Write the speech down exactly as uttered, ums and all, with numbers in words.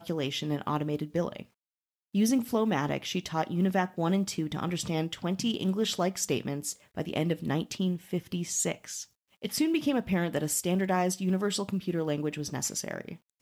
calculation and automated billing. Using Flowmatic, she taught UNIVAC one and two to understand twenty English-like statements by the end of nineteen fifty-six. It soon became apparent that a standardized universal computer language was necessary.